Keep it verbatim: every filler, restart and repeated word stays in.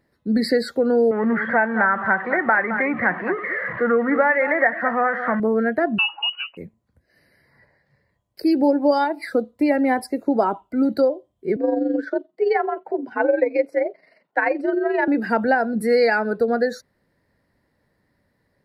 বিশেষ কোনো অনুষ্ঠান না থাকলে বাড়িতেই থাকি, তো রবিবার এলে দেখা হওয়ার সম্ভাবনাটা। কি বলবো আর, সত্যি আমি আজকে খুব আপ্লুত এবং সত্যি আমার খুব ভালো লেগেছে। তাই জন্যই আমি ভাবলাম যে তোমাদের